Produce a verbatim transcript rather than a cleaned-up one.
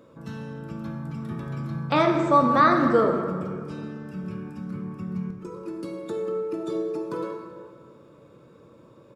M for mango.